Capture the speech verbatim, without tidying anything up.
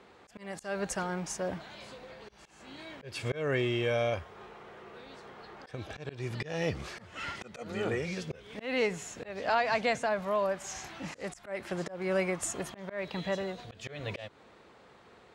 minutes overtime, so it's very uh, competitive game, the W League, isn't it? It is. It, I, I guess overall, it's it's great for the W League. It's it's been very competitive. But during the game.